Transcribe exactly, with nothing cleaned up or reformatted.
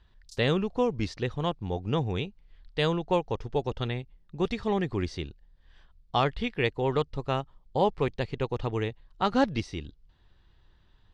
তেওঁলোকৰ বিশ্লেষণত মগ্ন হৈ তেওঁলোকৰ কথোপকথনে গতি সলনি কৰিছিল, আৰ্থিক ৰেকৰ্ডত থকা অপ্ৰত্যাশিত কথাবোৰে আঘাত দিছিল।